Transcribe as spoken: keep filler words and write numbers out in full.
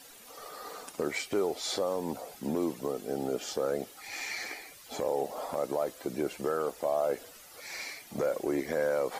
there's still some movement in this thing. So I'd like to just verify that we have